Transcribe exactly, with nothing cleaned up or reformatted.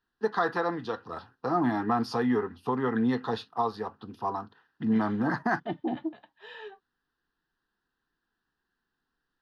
de kaytaramayacaklar. Tamam mı yani? Ben sayıyorum. Soruyorum niye kaç az yaptın falan bilmem ne.